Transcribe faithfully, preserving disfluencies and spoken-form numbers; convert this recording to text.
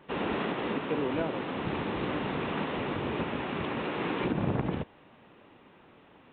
Vilka roliga.